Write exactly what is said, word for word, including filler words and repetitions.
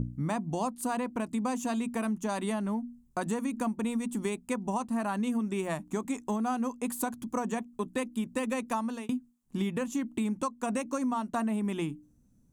ਮੈਂ ਬਹੁਤ ਸਾਰੇ ਪ੍ਰਤਿਭਾਸ਼ਾਲੀ ਕਰਮਚਾਰੀਆਂ ਨੂੰ ਅਜੇ ਵੀ ਕੰਪਨੀ ਵਿੱਚ ਵੇਖ ਕੇ ਬਹੁਤ ਹੈਰਾਨੀ ਹੁੰਦੀ ਹੈ ਕਿਉਂਕਿ ਉਨ੍ਹਾਂ ਨੂੰ ਇੱਕ ਸਖ਼ਤ ਪ੍ਰੋਜੈਕਟ ਉੱਤੇ ਕੀਤੇ ਗਏ ਕੰਮ ਲਈ ਲੀਡਰਸ਼ਿਪ ਟੀਮ ਤੋਂ ਕਦੇ ਕੋਈ ਮਾਨਤਾ ਨਹੀਂ ਮਿਲੀ।